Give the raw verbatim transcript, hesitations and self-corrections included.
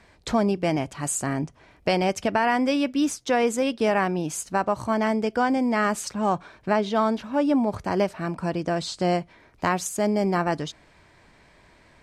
تونی بنت هستند. بنت که برنده بیست جایزه گرمی است و با خوانندگان نسل‌ها و ژانرهای مختلف همکاری داشته، در سن نود و شش